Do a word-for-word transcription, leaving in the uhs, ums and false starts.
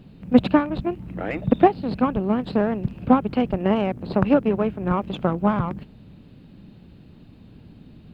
Mister Congressman? Right? The president's gone to lunch, sir, and probably take a nap, so he'll be away from the office for a while.